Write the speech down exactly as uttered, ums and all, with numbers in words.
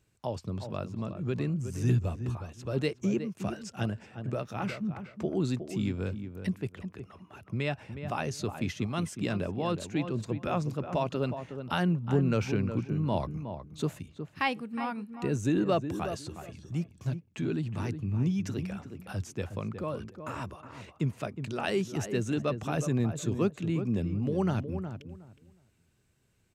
ausnahmsweise mal über den Silberpreis, weil der ebenfalls eine überraschend positive Entwicklung genommen hat. Mehr weiß Sophie Schimanski an der Wall Street, unsere Börsenreporterin. Einen wunderschönen guten Morgen, Sophie. Hi, guten Morgen. Der Silberpreis, Sophie, liegt natürlich weit niedriger als der von Gold. Aber im Vergleich ist der Silberpreis in den zurückliegenden Monaten